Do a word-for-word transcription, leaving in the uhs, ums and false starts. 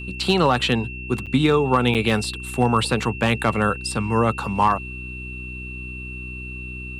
eighteen election, with B O running against former central bank governor Samura Kamara.